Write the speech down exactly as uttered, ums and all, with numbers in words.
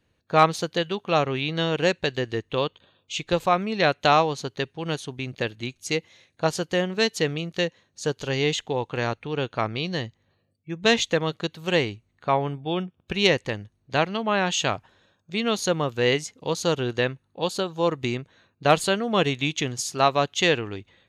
că am să te duc la ruină repede de tot și că familia ta o să te pună sub interdicție ca să te învețe minte să trăiești cu o creatură ca mine? Iubește-mă cât vrei, ca un bun prieten, dar numai așa. Vino să mă vezi, o să râdem, o să vorbim, dar să nu mă ridici în slava cerului,